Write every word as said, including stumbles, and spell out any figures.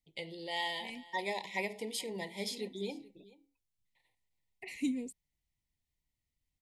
ال- حاجة حاجة بتمشي وملهاش رجلين. ايوه.